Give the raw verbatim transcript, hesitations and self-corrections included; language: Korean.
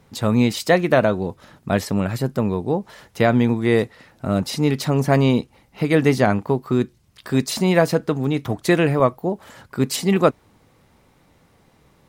정의의 시작이다라고 말씀을 하셨던 거고 대한민국의 어, 친일 청산이 해결되지 않고 그, 그 친일하셨던 분이 독재를 해왔고 그 친일과